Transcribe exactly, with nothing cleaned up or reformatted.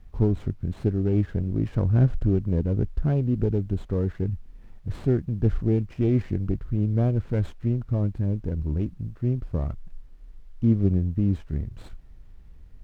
closer consideration, we shall have to admit of a tiny bit of distortion, a certain differentiation between manifest dream content and latent dream thought, even in these dreams.